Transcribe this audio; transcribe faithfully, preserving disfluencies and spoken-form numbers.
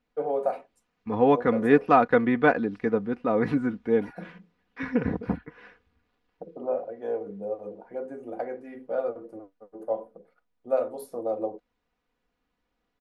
هو تحت. ما هو هو كان كان فوق. بيطلع، كان بيبقلل كده، بيطلع وينزل تاني. لا جامد ده، الحاجات دي الحاجات دي فعلا بتبقى تحفة. لا بص، انا لو